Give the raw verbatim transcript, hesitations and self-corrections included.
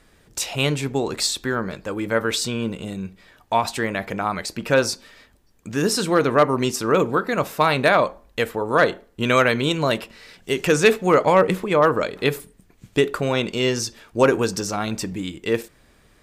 tangible experiment that we've ever seen in Austrian economics, because this is where the rubber meets the road. We're going to find out if we're right. You know what I mean? Like, because if we are, if we are right, if Bitcoin is what it was designed to be, if